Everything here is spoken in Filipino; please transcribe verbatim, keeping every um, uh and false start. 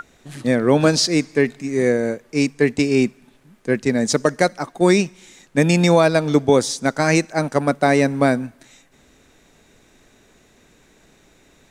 Yeah, Romans eight thirty-eight, thirty-nine. Sapagkat ako'y naniniwalang lubos na kahit ang kamatayan man